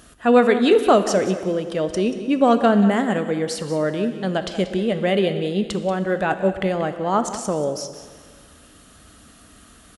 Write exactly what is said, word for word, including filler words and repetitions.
However, you folks are equally guilty. You've all gone mad over your sorority and left Hippie and Reddy and me to wander about Oakdale like lost souls.